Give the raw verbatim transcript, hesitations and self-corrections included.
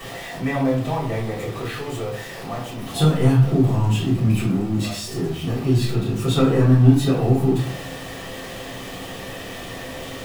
Mais en même temps, il y a, il y a quelque chose, moi, qui me... Så er orange et mytologisk sted. Jeg elsker det, for så er man nødt til at overgå det.